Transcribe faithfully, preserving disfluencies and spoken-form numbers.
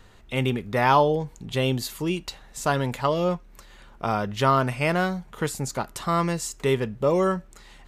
Andy McDowell, James Fleet, Simon Kello, uh, John Hanna, Kristen Scott Thomas, David Bower,